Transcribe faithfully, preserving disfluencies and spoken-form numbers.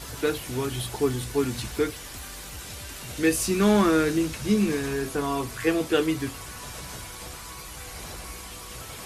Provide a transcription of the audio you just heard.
place, tu vois, je scroll, je scroll le TikTok. Mais sinon, euh, LinkedIn, euh, ça m'a vraiment permis de